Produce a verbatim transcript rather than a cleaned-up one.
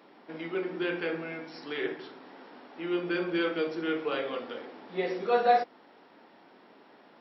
And even if they are ten minutes late, even then they are considered flying on time. Yes, because that's